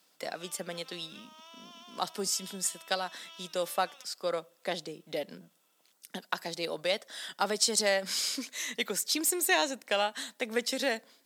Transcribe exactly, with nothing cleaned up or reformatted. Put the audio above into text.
a víceméně to jí, aspoň s tím jsem setkala, jí to fakt skoro každý den. A každý oběd. A večeře, jako s čím jsem se já setkala, tak večeře